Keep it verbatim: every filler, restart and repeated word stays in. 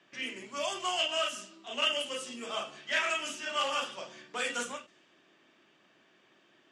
dreaming. We all know Allah's, Allah knows what's in your heart. يَعْلَمُ السِّرَّ وَأَخْفَى. But it does not